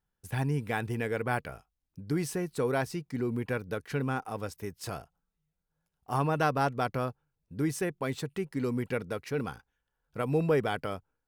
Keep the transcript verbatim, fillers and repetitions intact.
राजधानी गान्धीनगरबाट दुई सय चौरासी किलोमिटर दक्षिणमा अवस्थित छ। अहमदाबादबाट दुई सय पैँसट्ठी किलोमिटर दक्षिणमा र मुम्बईबाट